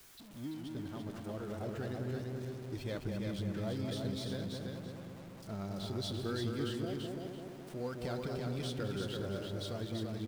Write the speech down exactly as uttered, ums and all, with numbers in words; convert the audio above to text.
used and how much water to hydrate it with, if you happen to be using dry yeast instead. Uh, so this is very useful for calculating yeast starters, uh, the size you